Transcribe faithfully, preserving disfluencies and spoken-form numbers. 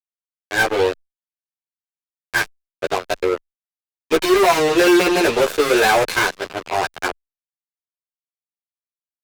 นะครับผมอ่ะไปลองกันดูเมื่อกี้ลองเล่นๆตั้งแต่เมื่อคืนแล้วถ่านมันพอๆครับ